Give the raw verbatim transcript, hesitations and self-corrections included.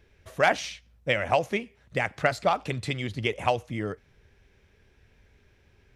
fresh. They are healthy. Dak Prescott continues to get healthier